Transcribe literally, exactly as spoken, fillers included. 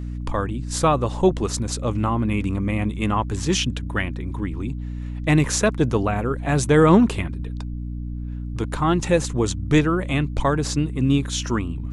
Party saw the hopelessness of nominating a man in opposition to Grant and Greeley and accepted the latter as their own candidate. The contest was bitter and partisan in the extreme.